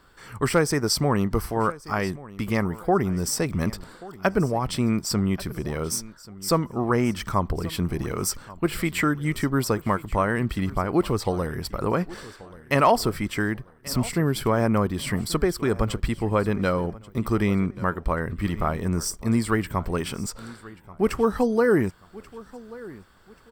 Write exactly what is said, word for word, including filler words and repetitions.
Or should I say this morning, before I began recording this segment, I've been watching some YouTube videos, some rage compilation videos, which featured YouTubers like Markiplier and PewDiePie, which was hilarious, by the way, and also featured some streamers who I had no idea streamed. So basically a bunch of people who I didn't know, including Markiplier and PewDiePie in this in these rage compilations, which were hilarious. Which were hilarious.